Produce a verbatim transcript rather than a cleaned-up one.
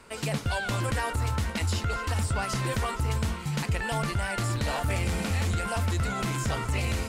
and get on no doubt it. And she know that's why she dey frontin'. I cannot deny this loving. Your love to do me something.